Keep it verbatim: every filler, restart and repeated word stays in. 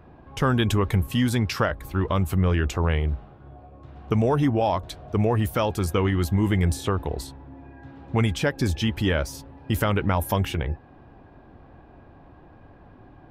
turned into a confusing trek through unfamiliar terrain. The more he walked, the more he felt as though he was moving in circles. When he checked his G P S, he found it malfunctioning.